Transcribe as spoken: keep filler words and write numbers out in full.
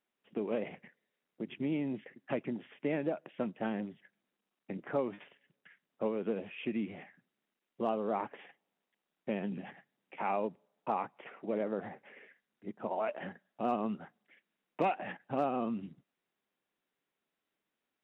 It's the way, which means I can stand up sometimes and coast over the shitty lava rocks and cow-pocked, whatever you call it. Um, but um,